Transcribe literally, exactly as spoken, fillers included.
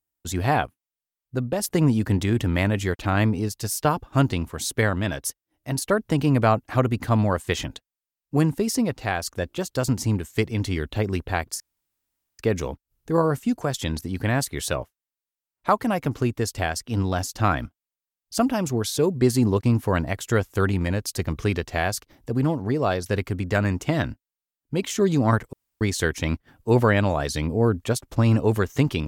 you have. The best thing that you can do to manage your time is to stop hunting for spare minutes and start thinking about how to become more efficient. When facing a task that just doesn't seem to fit into your tightly packed schedule, there are a few questions that you can ask yourself. How can I complete this task in less time? Sometimes we're so busy looking for an extra thirty minutes to complete a task that we don't realize that it could be done in ten. Make sure you aren't researching, overanalyzing, or just plain overthinking